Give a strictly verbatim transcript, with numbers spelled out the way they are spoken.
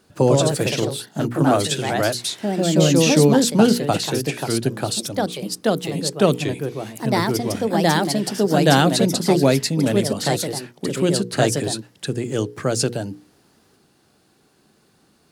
port officials and promoters reps who ensure smooth passage through the customs. It's dodgy. It's dodgy. And out into the waiting minibuses, which were to take us to the Il Presidente.